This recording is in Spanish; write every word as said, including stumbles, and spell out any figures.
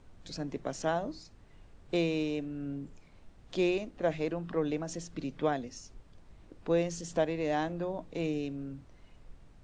tus antepasados, eh, que trajeron problemas espirituales. Puedes estar heredando eh,